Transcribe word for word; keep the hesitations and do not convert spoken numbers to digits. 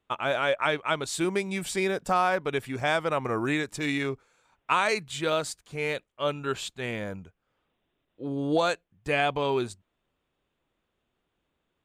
I, I, I'm assuming you've seen it, Ty, but if you haven't, I'm going to read it to you. I just can't understand what Dabo is